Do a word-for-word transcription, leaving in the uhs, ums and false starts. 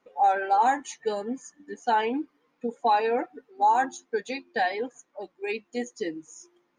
are large guns designed to fire large projectiles a great distance.